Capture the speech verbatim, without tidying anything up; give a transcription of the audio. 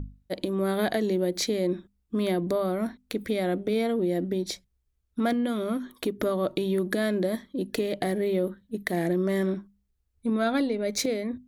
I mwaka alip acel mia aboro ki pyera abiro wiye abic ma nongo kipoko i Uganda i ker aryo i kare meno. I mwaka alip acel